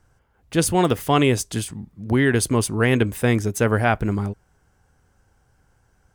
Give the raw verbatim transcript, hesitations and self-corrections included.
Just one of the funniest, just weirdest, most random things that's ever happened in my life.